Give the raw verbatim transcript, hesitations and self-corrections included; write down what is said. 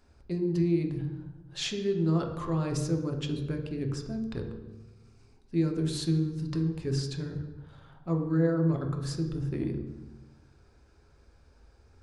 Indeed, she did not cry so much as Becky expected. The other soothed and kissed her, a rare mark of sympathy.